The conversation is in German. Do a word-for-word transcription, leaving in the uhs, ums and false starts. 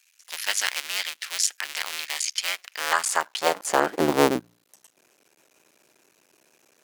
Professor Emeritus an der Universität La Sapienza in Rom.